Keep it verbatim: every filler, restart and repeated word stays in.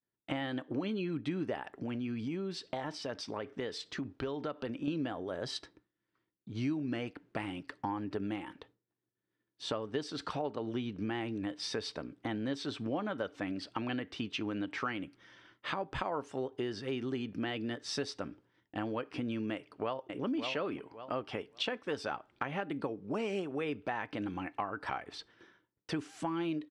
And when you do that, when you use assets like this to build up an email list, you make bank on demand. So this is called a lead magnet system. And this is one of the things I'm going to teach you in the training. How powerful is a lead magnet system? And what can you make? Well, let me well, show you. Well, okay, well. Check this out. I had to go way, way back into my archives to find